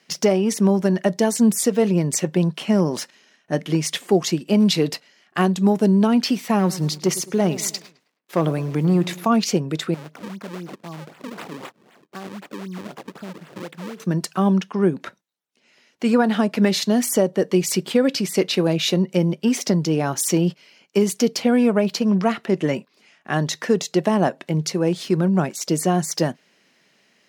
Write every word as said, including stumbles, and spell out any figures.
Today, more than a dozen civilians have been killed, at least forty injured, and more than ninety thousand displaced, following renewed fighting between the movement armed group. The U N High Commissioner said that the security situation in eastern D R C is deteriorating rapidly and could develop into a human rights disaster.